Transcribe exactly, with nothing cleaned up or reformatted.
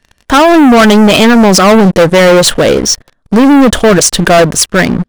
Following morning the animals all went their various ways, leaving the tortoise to guard the spring.